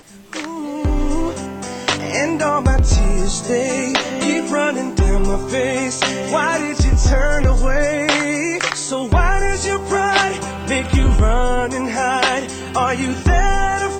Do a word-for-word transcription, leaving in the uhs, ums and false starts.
Ooh, and all my tears, they keep running down my face. Why did you turn away? So why does your pride make you run and hide? Are you that afraid?